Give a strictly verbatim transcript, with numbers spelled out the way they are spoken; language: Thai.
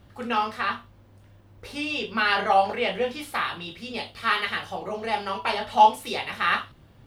คุณน้องคะพี่มาร้องเรียนเรื่องที่สามีพี่เนี่ยทานอาหารของโรงแรมน้องไปแล้วท้องเสียนะคะ